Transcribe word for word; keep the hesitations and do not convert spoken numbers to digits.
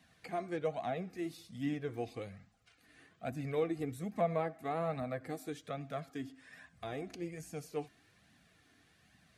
kamen wir doch eigentlich jede Woche. Als ich neulich im Supermarkt war und an der Kasse stand, dachte ich, eigentlich ist das doch